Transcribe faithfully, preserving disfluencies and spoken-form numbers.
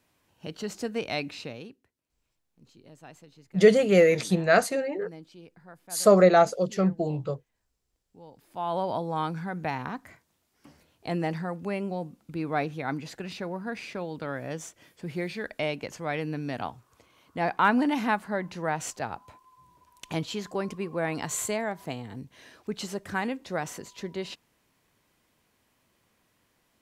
Yo llegué del gimnasio, nena, sobre las ocho en punto. Will follow along her back, and then her wing will be right here. I'm just going to show where her shoulder is. So here's your egg. It's right in the middle. Now I'm going to have her dressed up, and she's going to be wearing a sarafan, which is a kind of dress that's traditional.